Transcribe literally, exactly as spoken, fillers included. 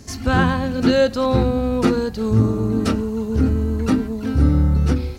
J'espère de ton retour.